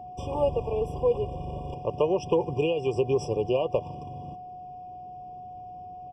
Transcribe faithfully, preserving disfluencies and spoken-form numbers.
С чего это происходит? От того, что грязью забился радиатор.